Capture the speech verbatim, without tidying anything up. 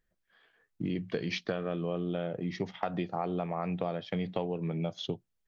يبدأ يشتغل ولا يشوف حد يتعلم عنده علشان يطور من نفسه؟